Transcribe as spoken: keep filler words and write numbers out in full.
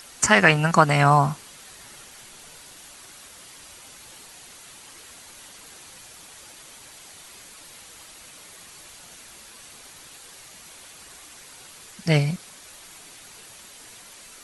차이가 있는 거네요. 네.